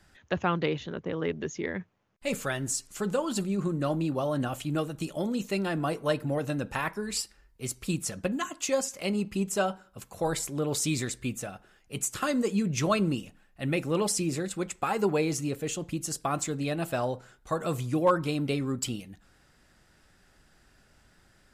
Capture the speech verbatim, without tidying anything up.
the foundation that they laid this year. Hey friends, for those of you who know me well enough, you know that the only thing I might like more than the Packers is pizza, but not just any pizza, of course, Little Caesars pizza. It's time that you join me and make Little Caesars, which by the way is the official pizza sponsor of the N F L, part of your game day routine.